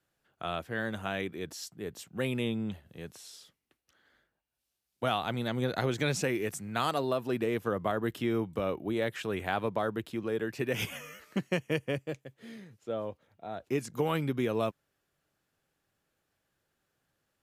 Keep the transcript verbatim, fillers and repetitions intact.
uh, Fahrenheit. It's it's raining. It's well, I mean, I'm gonna, I was gonna say it's not a lovely day for a barbecue, but we actually have a barbecue later today, so uh, it's going to be a love.